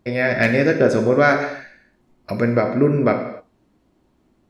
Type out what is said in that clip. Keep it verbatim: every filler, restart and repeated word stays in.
อย่างเงี้ยอันนี้ถ้าเกิดสมมติว่าเอาเป็นแบบรุ่นแบบ